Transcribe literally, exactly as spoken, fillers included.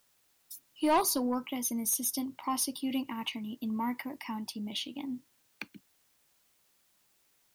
He also worked as an assistant prosecuting attorney in Marquette County, Michigan.